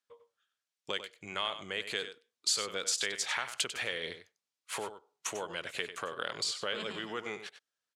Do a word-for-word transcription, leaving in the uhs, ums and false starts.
like not make it so that states have to pay for for Medicaid programs, right? Mm-hmm. Like we wouldn't